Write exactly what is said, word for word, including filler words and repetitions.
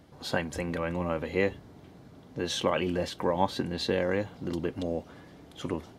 Same thing going on over here. There's slightly less grass in this area, a little bit more sort of